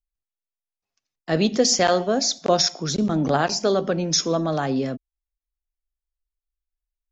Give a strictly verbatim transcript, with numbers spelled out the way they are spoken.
Habita selves, boscos i manglars de la península Malaia.